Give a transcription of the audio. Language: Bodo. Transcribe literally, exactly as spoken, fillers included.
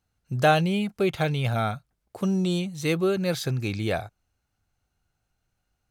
दानि पैठानीहा खूननि जेबो नेरसोन गैलिया।